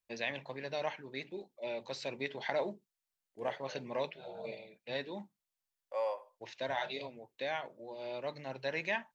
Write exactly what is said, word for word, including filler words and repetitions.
زعيم القبيلة ده راح له بيته، آه، كسر بيته وحرقه، وراح واخد مراته وولاده اه وافترى عليهم وبتاع، وراجنر ده رجع